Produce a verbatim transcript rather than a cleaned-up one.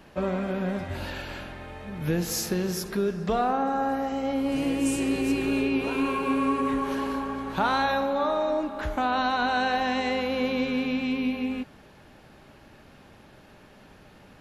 This is goodbye. This is goodbye. I won't cry.